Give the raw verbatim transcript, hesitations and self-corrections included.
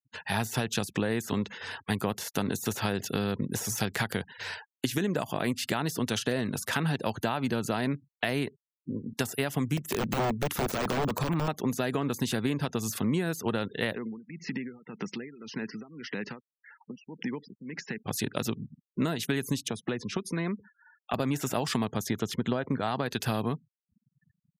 ja, es ist halt Just Blaze und mein Gott, dann ist das halt, äh, ist das halt Kacke. Ich will ihm da auch eigentlich gar nichts unterstellen. Es kann halt auch da wieder sein, ey, dass er vom Beat, äh, Beat von Saigon bekommen hat und Saigon das nicht erwähnt hat, dass es von mir ist, oder er irgendwo eine Beat-C D gehört hat, das Label das schnell zusammengestellt hat und schwuppdiwupps ist ein Mixtape passiert. Also, ne, ich will jetzt nicht Just Blaze in Schutz nehmen, aber mir ist das auch schon mal passiert, dass ich mit Leuten gearbeitet habe,